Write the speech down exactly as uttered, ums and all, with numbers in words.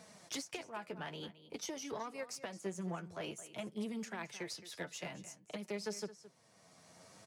Just get Rocket Money. It shows you all of your expenses in one place and even tracks your subscriptions. And if there's a su-